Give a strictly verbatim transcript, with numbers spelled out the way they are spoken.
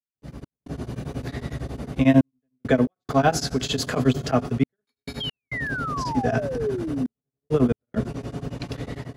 And we've got a glass which just covers the top of the beaker. See that a little bit better.